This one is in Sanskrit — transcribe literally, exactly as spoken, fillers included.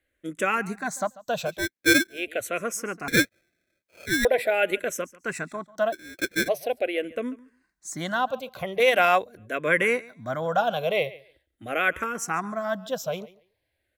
पञ्चाधिकसप्तशत एकसहस्रतः षोडशाधिकसप्तशतोत्तर सहस्रपर्यन्तं सेनापति खण्डेराव दभडे बरोडानगरे मराठासाम्राज्यसैन्य